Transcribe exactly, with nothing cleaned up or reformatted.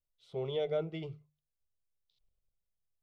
Sonia Gandhi.